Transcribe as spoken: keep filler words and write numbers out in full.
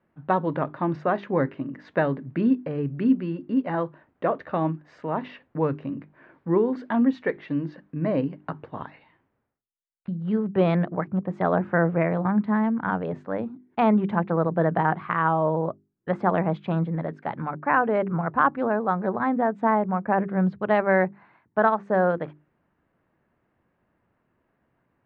babbel.com slash working, spelled B A B B E L dot com slash working. Rules and restrictions may apply. You've been working at the Cellar for a very long time, obviously, and you talked a little bit about how the Cellar has changed and that it's gotten more crowded, more popular, longer lines outside, more crowded rooms, whatever, but also the